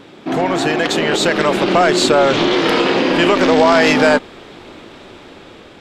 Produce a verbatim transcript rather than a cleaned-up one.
Corners here, next thing you're second off the pace, so if you look at the way that